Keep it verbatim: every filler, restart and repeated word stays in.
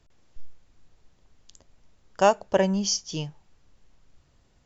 как пронести